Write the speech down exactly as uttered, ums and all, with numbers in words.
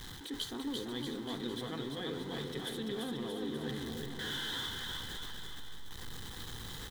ちょっと汚いのうまいけど、まあでも魚うまいはうまいって普通にうまいものが多いよね。